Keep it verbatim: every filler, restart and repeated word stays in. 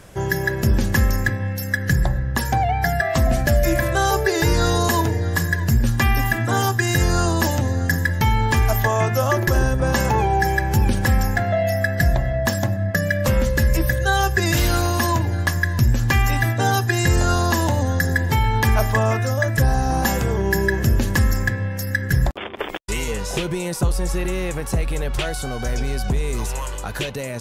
Quit being so sensitive and taking it personal, baby, it's biz. I cut the ass